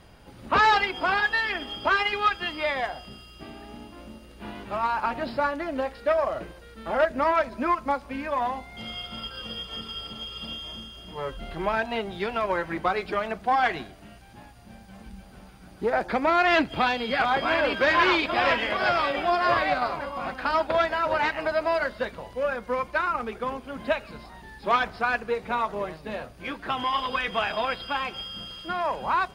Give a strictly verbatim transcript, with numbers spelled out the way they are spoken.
Howdy, partners! Piney Woods is here. Well, I, I just signed in next door. I heard noise, knew it must be you all. Well, come on in. You know everybody. Join the party. Yeah, come on in, Piney. Yeah, Piney, baby. Get in here. Well, what are you? A cowboy now? What happened to the motorcycle? Boy, it broke down on me going through Texas. So I decided to be a cowboy instead. You come all the way by horseback? No, I